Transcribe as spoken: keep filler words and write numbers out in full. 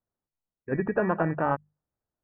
Jadi kita makan kari